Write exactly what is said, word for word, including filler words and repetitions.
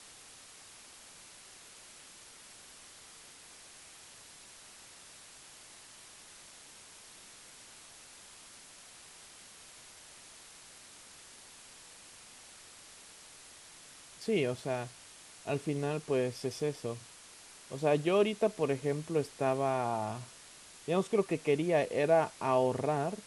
Sí, o sea, al final pues es eso. O sea, yo ahorita, por ejemplo, estaba, digamos que lo que quería era ahorrar